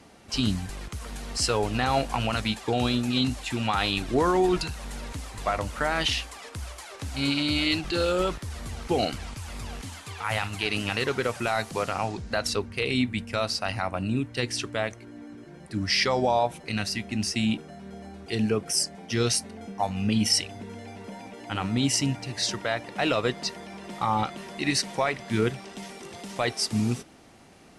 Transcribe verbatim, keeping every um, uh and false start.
eighteen. So now I'm gonna be going into my world if I don't crash, and uh, boom. I am getting a little bit of lag, but I'll, that's okay because I have a new texture pack to show off, and as you can see, it looks just amazing. An amazing texture pack. I love it. Uh, it is quite good, quite smooth.